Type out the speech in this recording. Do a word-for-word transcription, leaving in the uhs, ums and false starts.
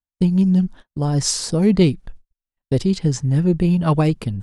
in them lies so deep that it has never been awakened